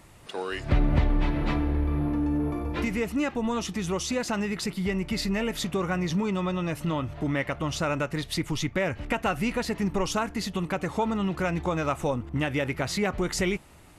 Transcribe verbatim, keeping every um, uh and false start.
Τη διεθνή απομόνωση της Ρωσίας ανέδειξε και η Γενική Συνέλευση του Οργανισμού Ηνωμένων Εθνών, που με εκατόν σαράντα τρεις ψήφους υπέρ καταδίκασε την προσάρτηση των κατεχόμενων ουκρανικών εδαφών. Μια διαδικασία που εξελίχθηκε